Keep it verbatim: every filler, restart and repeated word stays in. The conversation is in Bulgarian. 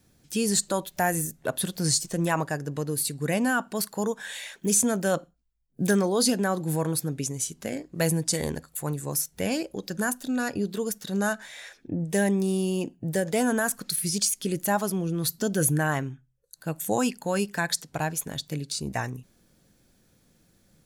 ти, защото тази абсолютна защита няма как да бъде осигурена, а по-скоро наистина да, да наложи една отговорност на бизнесите, без значение на какво ниво са те, от една страна, и от друга страна да ни даде на нас като физически лица възможността да знаем какво и кой и как ще прави с нашите лични данни.